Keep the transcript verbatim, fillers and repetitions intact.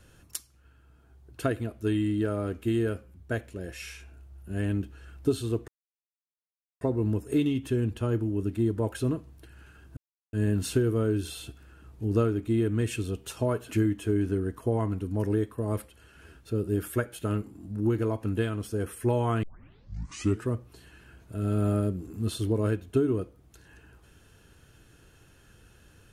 taking up the uh, gear backlash, and this is a problem with any turntable with a gearbox in it. And servos, although the gear meshes are tight due to the requirement of model aircraft so that their flaps don't wiggle up and down as they're flying, et cetera, uh, this is what I had to do to it.